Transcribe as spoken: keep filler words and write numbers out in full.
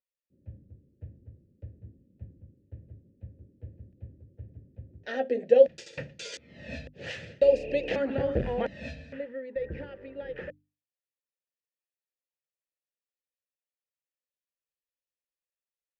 I've been dope. Those big on delivery, they copy like.